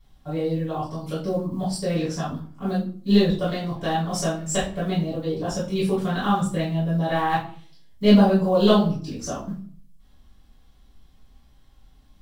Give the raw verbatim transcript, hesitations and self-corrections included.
av är ju rullatorn, för att då måste jag liksom ja, men, luta mig mot den och sen sätta mig ner och vila. Så att det är fortfarande ansträngande när det är, det behöver gå långt liksom.